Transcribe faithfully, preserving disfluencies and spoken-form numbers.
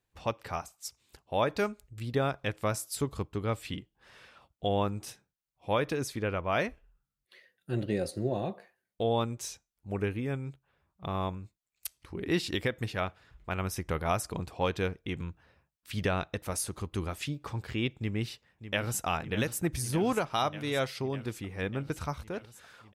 Podcasts. Heute wieder etwas zur Kryptographie. Und heute ist wieder dabei Andreas Noack. Und moderieren ähm, tue ich. Ihr kennt mich ja. Mein Name ist Viktor Gaske und heute eben wieder etwas zur Kryptographie, konkret nämlich R S A. In der letzten Episode haben wir ja schon Diffie-Hellman betrachtet